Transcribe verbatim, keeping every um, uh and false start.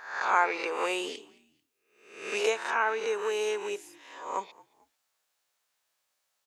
carried away. We get carried away with uh,